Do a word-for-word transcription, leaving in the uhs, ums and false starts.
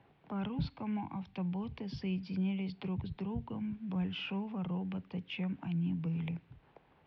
по русскому автоботы соединились друг с другом большого робота чем они были